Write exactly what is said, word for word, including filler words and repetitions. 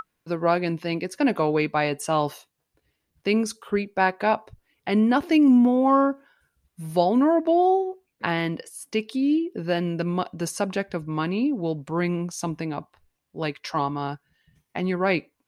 the rug and think it's going to go away by itself. Things creep back up, and nothing more vulnerable and sticky than the the subject of money will bring something up like trauma. And you're right,